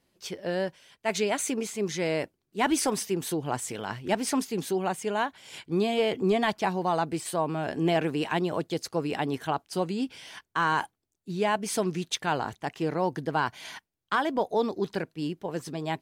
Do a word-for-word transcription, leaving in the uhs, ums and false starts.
E, takže ja si myslím, že ja by som s tým súhlasila. Ja by som s tým súhlasila. Ne, nenaťahovala by som nervy ani oteckovi, ani chlapcovi. A ja by som vyčkala taký rok, dva. Alebo on utrpí, povedzme, nejak